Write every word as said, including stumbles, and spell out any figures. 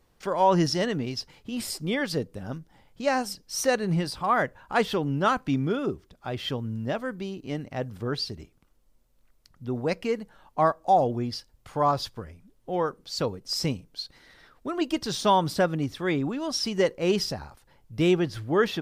for all his enemies. He sneers at them. He has said in his heart, I shall not be moved. I shall never be in adversity. The wicked are always prospering, or so it seems. When we get to Psalm seventy-three, we will see that Asaph, David's worship